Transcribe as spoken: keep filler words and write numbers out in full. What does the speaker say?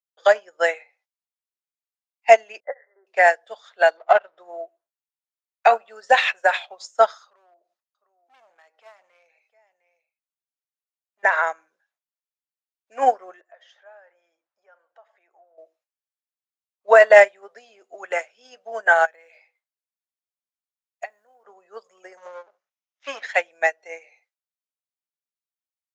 غيظه. هل لأهلك تخلى الأرض أو يزحزح الصخر من مكانه؟ نعم، نور الأشرار ينطفئ ولا يضيء لهيب ناره. النور يظلم في خيمته.